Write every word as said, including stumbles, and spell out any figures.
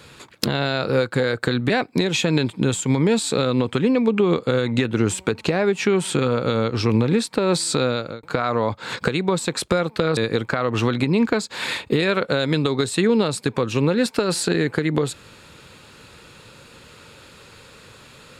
kalbė. Ir šiandien su mumis nuotoliniu būdu Giedrius Petkevičius, žurnalistas, karo karybos ekspertas ir karo apžvalgininkas, ir Mindaugas Sėjūnas, taip pat žurnalistas, karybos